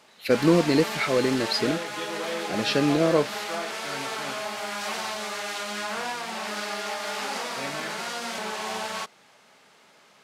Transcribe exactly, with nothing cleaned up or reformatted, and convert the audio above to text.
فبنقعد نلف حوالين نفسنا علشان نعرف